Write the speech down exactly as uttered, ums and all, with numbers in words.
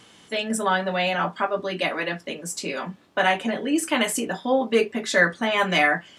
things along the way, and I'll probably get rid of things too. But I can at least kind of see the whole big picture plan there